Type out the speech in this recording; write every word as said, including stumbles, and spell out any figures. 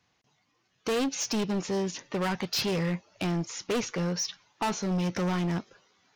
Dave Stevens' The Rocketeer and Space Ghost also made the line-up.